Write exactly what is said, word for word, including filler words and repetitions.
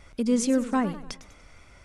It is your right.